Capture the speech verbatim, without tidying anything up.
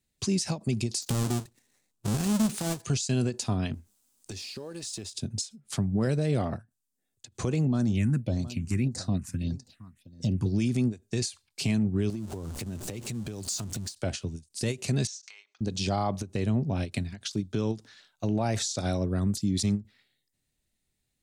please help me get started. ninety-five percent of the time, the shortest distance from where they are to putting money in the bank and getting confident and believing that this can really work and that they can build something special, that they can escape the job that they don't like and actually build a lifestyle around using